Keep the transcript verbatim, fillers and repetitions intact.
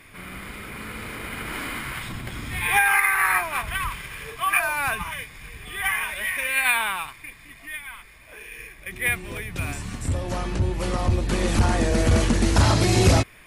I can't believe that. So I'm moving along a bit higher.